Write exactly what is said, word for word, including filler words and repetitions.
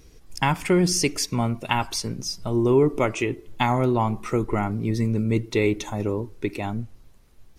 After a six-month absence, a lower-budget, hour-long program using the midday title began.